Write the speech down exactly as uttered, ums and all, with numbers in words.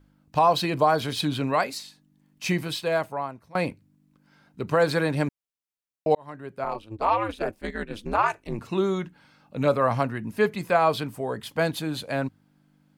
Policy advisor Susan Rice, Chief of Staff Ron Klain. The president himself, four hundred thousand dollars. That figure does not include another one hundred fifty thousand dollars for expenses and